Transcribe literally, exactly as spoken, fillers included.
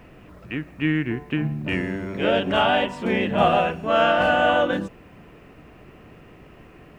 Do, do, do, do, do. Good night, sweetheart. Well, it's